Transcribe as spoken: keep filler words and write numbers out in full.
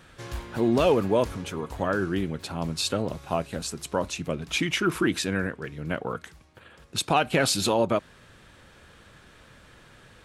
Hello and welcome to Required Reading with Tom and Stella, a podcast that's brought to you by the Two True Freaks Internet Radio Network. This podcast is all about